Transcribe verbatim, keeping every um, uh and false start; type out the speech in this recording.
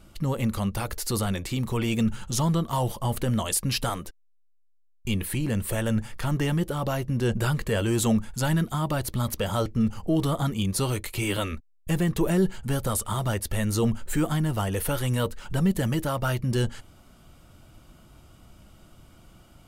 Nicht nur in Kontakt zu seinen Teamkollegen, sondern auch auf dem neuesten Stand. In vielen Fällen kann der Mitarbeitende dank der Lösung seinen Arbeitsplatz behalten oder an ihn zurückkehren. Eventuell wird das Arbeitspensum für eine Weile verringert, damit der Mitarbeitende